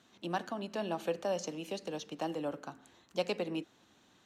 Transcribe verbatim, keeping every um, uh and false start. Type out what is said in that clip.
y marca un hito en la oferta de servicios del Hospital de Lorca, ya que permite